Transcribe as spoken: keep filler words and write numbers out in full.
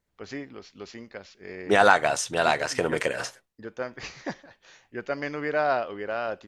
Pues sí, los, los incas. Me eh, halagas, me yo, halagas, que no yo, me creas. yo, tam- yo también hubiera, hubiera